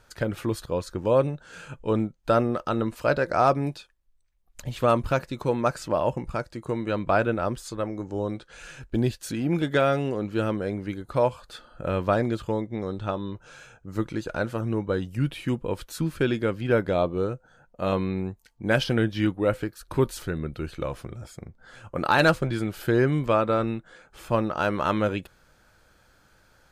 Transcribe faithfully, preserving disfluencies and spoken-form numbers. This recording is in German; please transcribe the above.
ist kein Fluss draus geworden. Und dann an einem Freitagabend, ich war im Praktikum, Max war auch im Praktikum, wir haben beide in Amsterdam gewohnt, bin ich zu ihm gegangen und wir haben irgendwie gekocht, äh, Wein getrunken und haben wirklich einfach nur bei YouTube auf zufälliger Wiedergabe ähm, National Geographics Kurzfilme durchlaufen lassen. Und einer von diesen Filmen war dann von einem Amerikaner,